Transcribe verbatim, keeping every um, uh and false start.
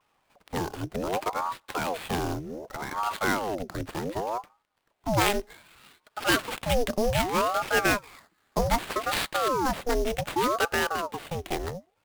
Nein, aber es ist dringend umgesetzt, um das zu verstehen, was man meditiert, das sind Themen.